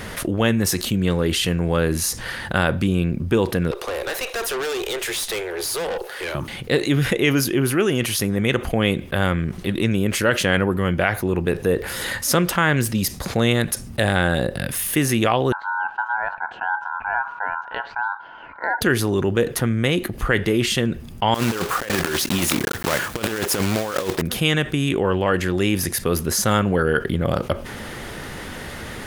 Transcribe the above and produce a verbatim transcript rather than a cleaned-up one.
when this accumulation was uh, being built into the plan. I think that's a really interesting result. Yeah, it, it, it was it was really interesting. They made a point um, in, in the introduction. I know we're going back a little bit, that sometimes these plant uh, physiology alters a little bit to make predation on their predators easier. Right. Whether it's a more open canopy or larger leaves exposed to the sun, where you know a, a